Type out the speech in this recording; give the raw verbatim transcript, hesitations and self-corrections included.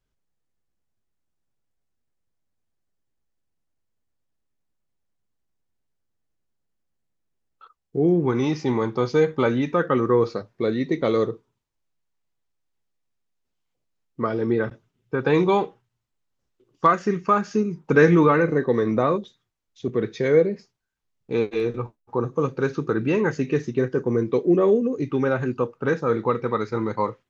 Uh, buenísimo. Entonces, playita calurosa, playita y calor. Vale, mira, te tengo fácil, fácil, tres lugares recomendados, súper chéveres. Eh, los conozco los tres súper bien, así que si quieres te comento uno a uno y tú me das el top tres a ver cuál te parece el mejor.